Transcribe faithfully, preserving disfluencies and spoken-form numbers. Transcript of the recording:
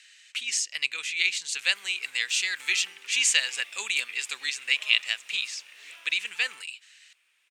peace and negotiations to Venli in their shared vision. She says that odium is the reason they can't have peace. But even Venli,